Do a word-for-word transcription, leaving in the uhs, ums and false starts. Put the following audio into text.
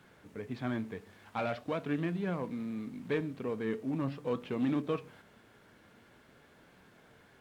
Precisamente a las cuatro y media, dentro de unos ocho minutos,